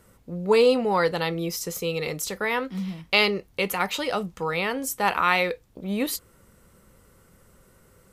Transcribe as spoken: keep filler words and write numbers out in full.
way more than I'm used to seeing in Instagram. Mm-hmm. And it's actually of brands that I used to